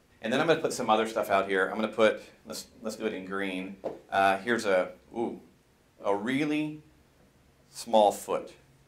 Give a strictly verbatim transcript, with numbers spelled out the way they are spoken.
And then I'm going to put some other stuff out here. I'm going to put, let's, let's do it in green. Uh, here's a, ooh, a really small foot.